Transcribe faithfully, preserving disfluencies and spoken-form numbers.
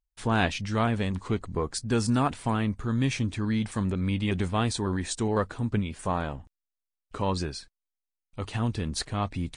Flash drive in QuickBooks does not find permission to read from the media device or restore a company file. Causes: accountant's copy